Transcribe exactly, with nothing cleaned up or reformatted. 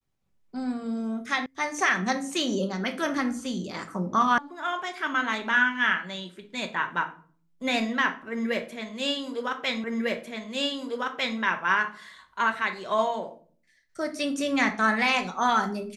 อืมพันพันสามพันสี่อย่างเงี้ยไม่เกินพันสี่อ่ะของอ้อคุณอ้อมไปทำอะไรบ้างอ่ะในฟิตเนสอ่ะแบบเน้นแบบเป็นเวทเทรนนิ่งหรือว่าเป็นเป็นเวทเทรนนิ่งหรือว่าเป็นแบบว่าเอ่อคาร์ดิโอคือจริงๆอ่ะตอนแรกอะอ้อเน้น